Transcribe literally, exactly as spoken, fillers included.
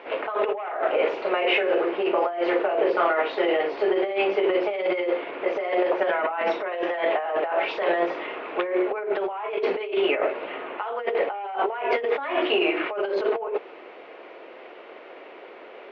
come to work is to make sure that we keep a laser focus on our students. To the deans who've attended, Miz Edmondson, our Vice President, uh, Doctor Simmons, we're, we're delighted to be here. I would uh, like to thank you for the support